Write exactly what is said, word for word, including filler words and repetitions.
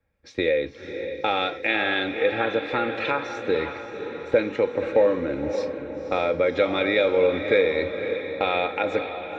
sixty-eight, uh, and it has a fantastic central performance uh, by Gian Maria Volonté uh, as a